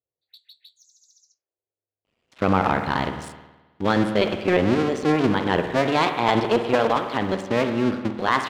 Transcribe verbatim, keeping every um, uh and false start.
From our archives. Ones that if you're a new listener, you might not have heard yet, and if you're a long-time listener, you blast